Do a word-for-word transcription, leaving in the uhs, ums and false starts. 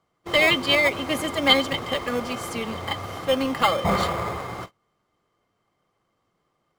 third year Ecosystem Management Technology student at Fleming College.